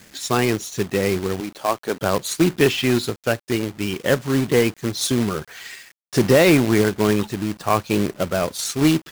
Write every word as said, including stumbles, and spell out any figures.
Science Today, where we talk about sleep issues affecting the everyday consumer. Today, we are going to be talking about sleep